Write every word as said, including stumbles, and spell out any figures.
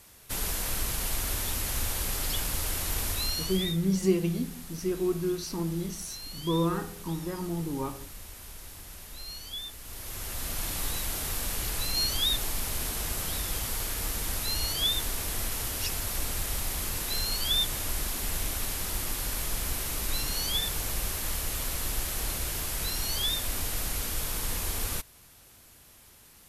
Rue Misérie, zéro deux cent dix, Bohain en Vermandois.